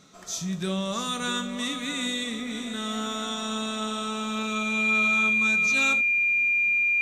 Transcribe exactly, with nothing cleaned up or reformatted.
چی دارم میبینم